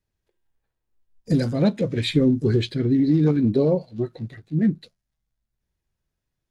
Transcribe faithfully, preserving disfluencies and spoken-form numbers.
El aparato a presión puede estar dividido en dos o más compartimentos.